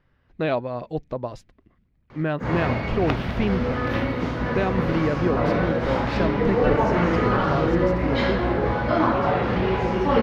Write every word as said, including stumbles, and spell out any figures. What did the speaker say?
när jag var åtta bast. Men, men trollfinten, den blev ju också lite kännetecknad.